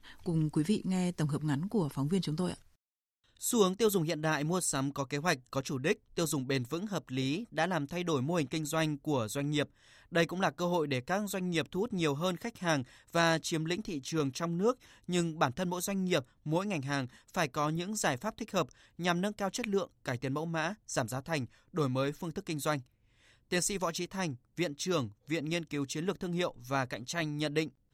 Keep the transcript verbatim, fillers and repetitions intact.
Cùng quý vị nghe tổng hợp ngắn của phóng viên chúng tôi ạ. Xu hướng tiêu dùng hiện đại, mua sắm có kế hoạch, có chủ đích, tiêu dùng bền vững hợp lý đã làm thay đổi mô hình kinh doanh của doanh nghiệp. Đây cũng là cơ hội để các doanh nghiệp thu hút nhiều hơn khách hàng và chiếm lĩnh thị trường trong nước, nhưng bản thân mỗi doanh nghiệp, mỗi ngành hàng phải có những giải pháp thích hợp nhằm nâng cao chất lượng, cải tiến mẫu mã, giảm giá thành, đổi mới phương thức kinh doanh. Tiến sĩ Võ Trí Thành, Viện trưởng Viện Nghiên cứu Chiến lược Thương hiệu và Cạnh tranh nhận định.